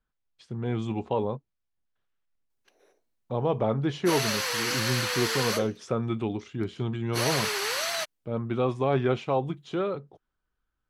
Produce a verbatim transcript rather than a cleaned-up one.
İşte mevzu bu falan. Ama ben de şey oldu mesela uzun bir süre sonra belki sende de olur yaşını bilmiyorum ama ben biraz daha yaş aldıkça